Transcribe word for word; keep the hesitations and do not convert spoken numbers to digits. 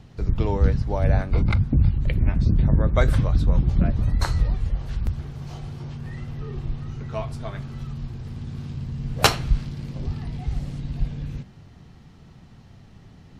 with a glorious wide angle. It can actually cover both of us while we play. The cart's coming.